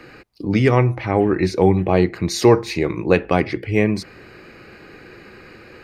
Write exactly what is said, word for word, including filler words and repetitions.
Leon Power is owned by a consortium led by Japan's